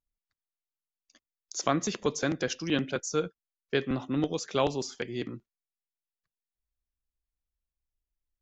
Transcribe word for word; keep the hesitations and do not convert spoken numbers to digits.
Zwanzig Prozent der Studienplätze werden nach Numerus Clausus vergeben.